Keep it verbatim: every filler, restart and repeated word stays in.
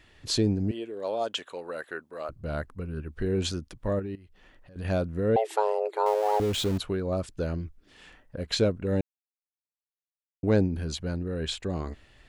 seen the meteorological record brought back, but it appears that the party had had very fine cold weather since we left them, except during the wind has been very strong.